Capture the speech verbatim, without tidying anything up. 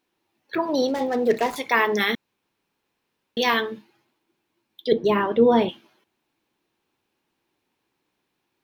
พรุ่งนี้มันวันหยุดราชการนะยัง หยุดยาวด้วย